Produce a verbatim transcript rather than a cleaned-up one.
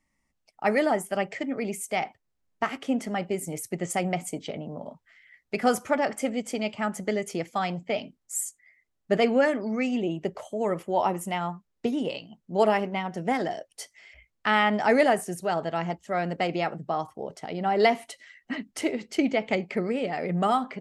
I realized that I couldn't really step back into my business with the same message anymore, because productivity and accountability are fine things, but they weren't really the core of what I was now being, what I had now developed. And I realized as well that I had thrown the baby out with the bathwater. You know, I left two, two decade career in marketing